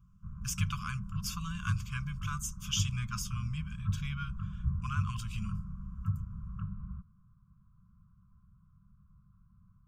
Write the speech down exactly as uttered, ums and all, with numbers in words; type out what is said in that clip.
Es gibt auch einen Bootsverleih, einen Campingplatz, verschiedene Gastronomiebetriebe und ein Autokino.